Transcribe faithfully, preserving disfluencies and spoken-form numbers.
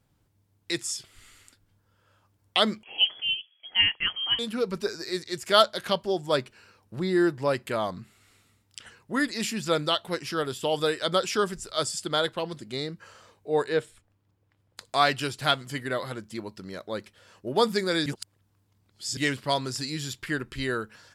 it's I'm into it, but the, it, it's got a couple of like weird like um weird issues that I'm not quite sure how to solve. That I, I'm not sure if it's a systematic problem with the game or if I just haven't figured out how to deal with them yet. Like, well, one thing that is the game's problem is it uses peer-to-peer